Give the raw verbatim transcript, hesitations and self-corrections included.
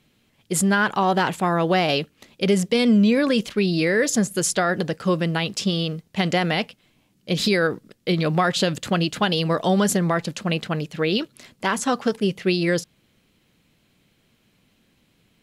is not all that far away. It has been nearly three years since the start of the COVID nineteen pandemic. And here, in you know, March of twenty twenty, and we're almost in March of twenty twenty-three. That's how quickly three years